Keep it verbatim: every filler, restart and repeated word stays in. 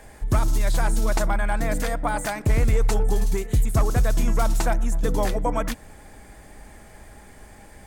Rap me a shot, see what a man and a next step pass and can you come come pay. If I would have been rap shot, is the gun over my